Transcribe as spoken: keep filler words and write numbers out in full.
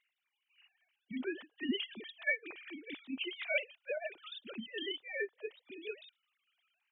Übersichtlichkeit und Gerechtigkeit beeinflusst manche Sicherheitsexperimente.